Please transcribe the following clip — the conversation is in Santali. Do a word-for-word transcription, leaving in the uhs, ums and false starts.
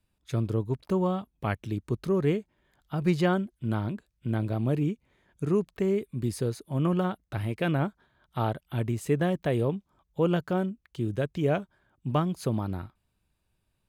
ᱪᱚᱱᱫᱨᱚᱜᱩᱯᱛᱚᱣᱟᱜ ᱯᱟᱴᱞᱤᱯᱩᱛᱨᱚ ᱨᱮ ᱚᱵᱷᱤᱡᱟᱱ ᱱᱟᱝ ᱱᱟᱜᱟᱢᱟᱹᱨᱤ ᱨᱩᱯᱛᱮ ᱵᱤᱥᱟᱹᱥ ᱚᱱᱚᱞᱟᱜ ᱛᱟᱦᱮᱸ ᱠᱟᱱᱟ ᱟᱨ ᱟᱹᱰᱤ ᱥᱮᱫᱟᱭ ᱛᱟᱭᱚᱢ ᱚᱞ ᱟᱠᱟᱱ ᱠᱤᱸᱣᱫᱚᱸᱛᱤᱭᱟᱹ ᱵᱟᱝ ᱥᱚᱢᱟᱱᱟ ᱾